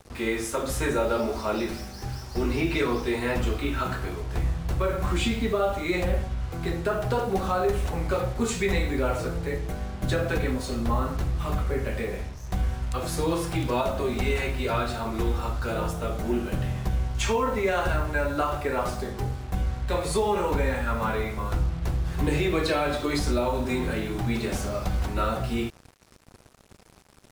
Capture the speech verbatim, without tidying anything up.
कि सबसे ज्यादा मुखालिफ उन्हीं के होते हैं जो कि हक पे होते हैं। पर खुशी की बात यह है कि तब तक मुखालिफ उनका कुछ भी नहीं बिगाड़ सकते जब तक ये मुसलमान हक पे डटे रहे। अफसोस की बात तो ये है कि आज हम लोग हक का रास्ता भूल बैठे हैं। छोड़ दिया है हमने अल्लाह के रास्ते को, कमजोर हो गए हैं हमारे ईमान। नहीं बचा आज कोई सलाहुद्दीन अय्यूबी जैसा, ना कि